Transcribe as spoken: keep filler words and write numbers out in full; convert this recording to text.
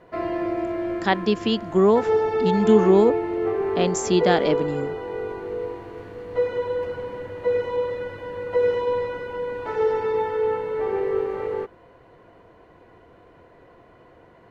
Cardiff Grove, Indu Road and Cedar Avenue.